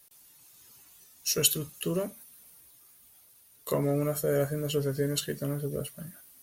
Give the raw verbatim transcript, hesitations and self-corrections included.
Su estructura como una federación de asociaciones gitanas de toda España.